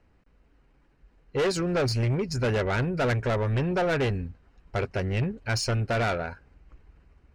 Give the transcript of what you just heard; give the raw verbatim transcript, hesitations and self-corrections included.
És un dels límits de llevant de l'enclavament de Larén, pertanyent a Senterada.